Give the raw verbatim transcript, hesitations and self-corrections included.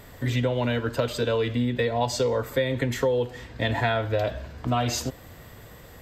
because you don't want to ever touch that L E D. They also are fan controlled and have that nice